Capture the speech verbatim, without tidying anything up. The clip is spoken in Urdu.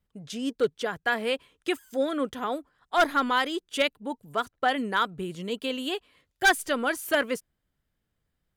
جی تو چاہتا ہے کہ فون اٹھاؤں اور ہماری چیک بک وقت پر نہ بھیجنے کے لیے کسٹمر سروس